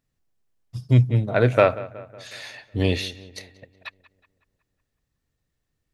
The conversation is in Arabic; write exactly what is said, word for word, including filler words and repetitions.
عارفها. ماشي.